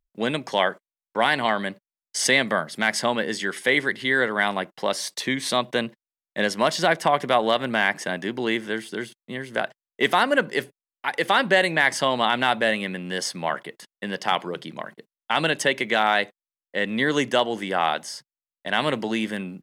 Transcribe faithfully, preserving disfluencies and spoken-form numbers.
Wyndham Clark, Brian Harman, Sam Burns. Max Homa is your favorite here at around like plus two something. And as much as I've talked about loving Max, and I do believe there's there's there's value. If I'm gonna if if I'm betting Max Homa, I'm not betting him in this market, in the top rookie market. I'm gonna take a guy at nearly double the odds, and I'm gonna believe in